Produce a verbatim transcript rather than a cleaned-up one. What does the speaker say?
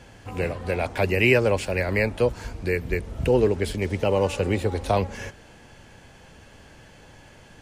De, lo, de las callerías, de los saneamientos, de, de todo lo que significaban los servicios que están